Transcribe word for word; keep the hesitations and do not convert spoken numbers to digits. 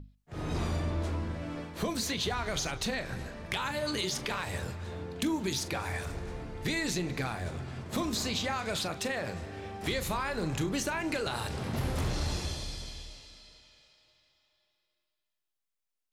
fünfzig Jahre Saturn. Geil ist geil. Du bist geil. Wir sind geil. fünfzig Jahre Saturn. Wir feiern und du bist eingeladen.